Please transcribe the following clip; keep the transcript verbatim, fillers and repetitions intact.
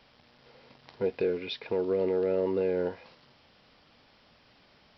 right there, just kind of run around there.